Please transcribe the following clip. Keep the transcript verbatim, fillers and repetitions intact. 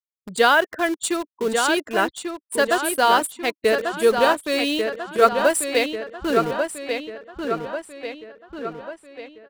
جھارکھنڈ چھُ کُنشیٖتھ لچھ ستتھ ساس ہیکٹر جغرافیائی رقبس پٮ۪ٹھ پھٔہلِتھ۔